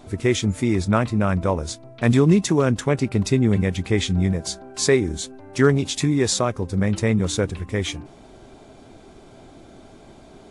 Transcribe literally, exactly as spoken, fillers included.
Vacation fee is ninety-nine dollars, and you'll need to earn twenty continuing education units, C E Us, during each two-year cycle to maintain your certification.